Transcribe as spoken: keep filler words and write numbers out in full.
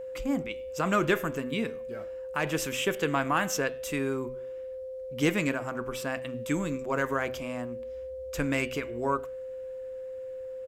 can be. Because I'm no different than you. Yeah. I just have shifted my mindset to giving it one hundred percent and doing whatever I can to make it work.